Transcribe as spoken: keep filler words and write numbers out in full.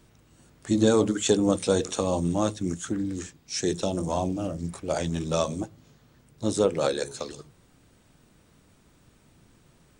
في داود بكلمة الله التامات من كل شيطان وعامة من كل عين لامة نظر لا إليك الله.